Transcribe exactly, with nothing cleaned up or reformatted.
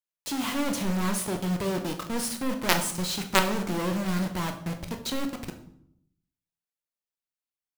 She held her now-sleeping baby close to her breast as she followed the old man about from picture to picture.